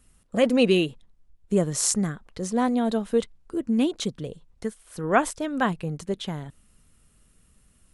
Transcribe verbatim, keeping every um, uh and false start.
"Let me be," the other snapped as Lanyard offered, good-naturedly, to thrust him back into the chair.